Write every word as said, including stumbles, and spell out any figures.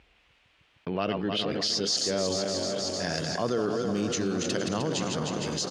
A lot of groups like Cisco and other major technology companies